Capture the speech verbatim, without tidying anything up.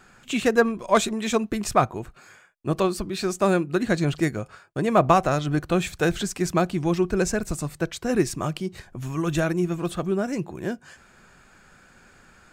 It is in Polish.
siedem osiemdziesiąt pięć smaków. No to sobie się zastanawiam, do licha ciężkiego. No nie ma bata, żeby ktoś w te wszystkie smaki włożył tyle serca, co w te cztery smaki w lodziarni we Wrocławiu na rynku, nie?